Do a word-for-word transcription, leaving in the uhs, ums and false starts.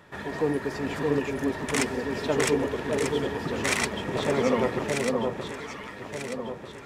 Полковник Васильевич, полковник Васильевич,